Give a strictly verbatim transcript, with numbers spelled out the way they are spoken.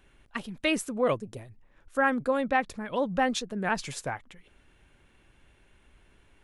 I can face the world again, for I am going back to my old bench at the master's factory.